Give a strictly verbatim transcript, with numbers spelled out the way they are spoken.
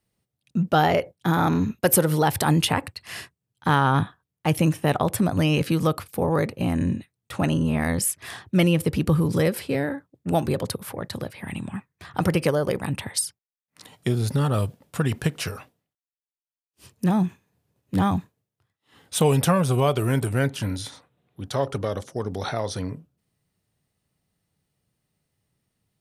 but um, but sort of left unchecked. Uh, I think that ultimately, if you look forward in twenty years, many of the people who live here won't be able to afford to live here anymore, um, particularly renters. It is not a pretty picture. No, no. So in terms of other interventions, we talked about affordable housing.